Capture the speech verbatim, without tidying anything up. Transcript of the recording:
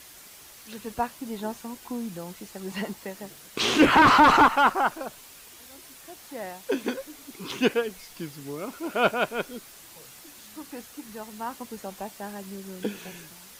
Je fais partie des gens sans couilles, donc si ça vous intéresse. J'en suis très fière. Excuse-moi. Je trouve que ce type de remarque, on peut s'en passer à Radio Lolo.